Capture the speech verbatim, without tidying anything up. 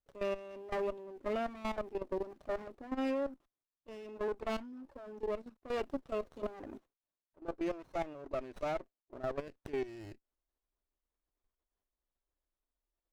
que no había ningún problema, que podíamos trabajar con ellos e involucrarnos con diversos proyectos que ellos tienen ahora mismo. ¿Cómo piensan organizar una vez que